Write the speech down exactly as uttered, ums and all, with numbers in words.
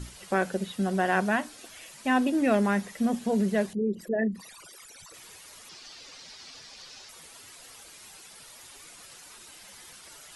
ekip arkadaşımla beraber. Ya bilmiyorum artık nasıl olacak bu işler.